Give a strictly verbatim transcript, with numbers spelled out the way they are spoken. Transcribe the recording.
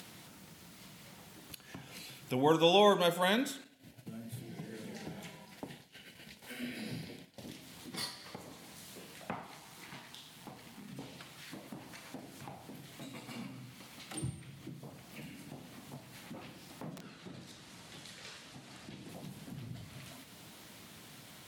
The word of the Lord, my friends.